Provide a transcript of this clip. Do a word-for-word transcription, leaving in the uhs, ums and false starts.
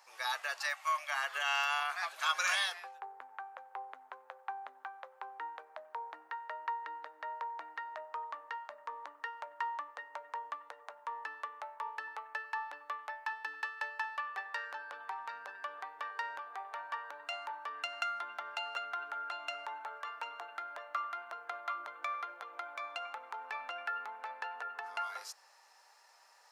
Nggak ada cebong, nggak ada kampret.